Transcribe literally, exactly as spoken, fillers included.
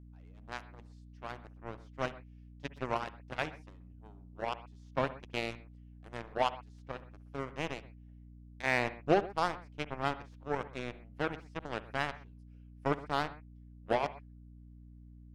I was trying to throw a strike to Jarrod Dyson, who walked to start the game and then walked to start the third inning. And both times came around to score in very similar fashions. First time, walk,